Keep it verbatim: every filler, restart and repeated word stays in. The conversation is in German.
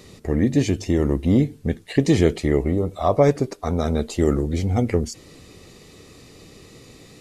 politische Theologie mit kritischer Theorie und arbeitet an einer theologischen Handlungsebene.